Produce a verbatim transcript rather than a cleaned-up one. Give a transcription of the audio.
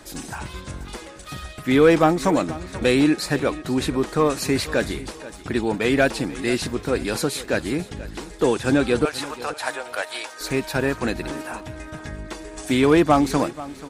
있습니다. 브이오에이 방송은 매일 새벽 두 시부터 세 시까지, 그리고 매일 아침 네 시부터 여섯 시까지, 또 저녁 여덟 시부터 자정까지 세 차례 보내드립니다. 브이오에이 방송은